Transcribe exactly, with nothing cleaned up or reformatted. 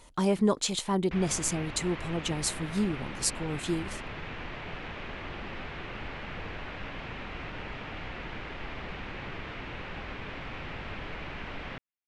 I have not yet found it necessary to apologize for you on the score of youth.